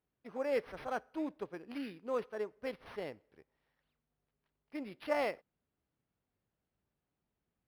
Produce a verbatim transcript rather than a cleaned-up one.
sicurezza, sarà tutto per lì, noi staremo per sempre. Quindi c'è